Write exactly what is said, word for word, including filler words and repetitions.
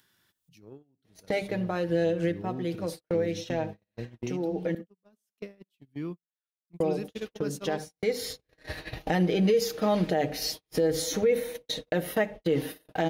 taken by the Republic of Croatia to, to justice. And in this context, the swift, effective and